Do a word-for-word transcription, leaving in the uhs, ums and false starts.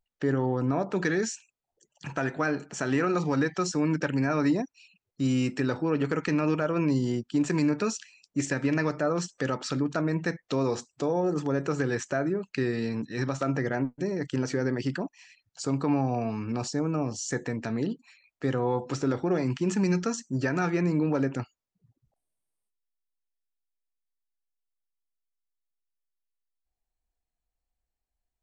Pero no, ¿tú crees? Tal cual, salieron los boletos un determinado día y te lo juro, yo creo que no duraron ni quince minutos y se habían agotado, pero absolutamente todos, todos los boletos del estadio, que es bastante grande aquí en la Ciudad de México, son como, no sé, unos setenta mil, pero pues te lo juro, en quince minutos ya no había ningún boleto.